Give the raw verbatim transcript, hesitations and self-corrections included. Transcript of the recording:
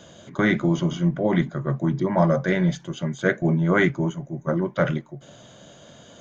õigeusu sümboolikaga, kuid jumalateenistus on segu nii õigeusu kui ka luterliku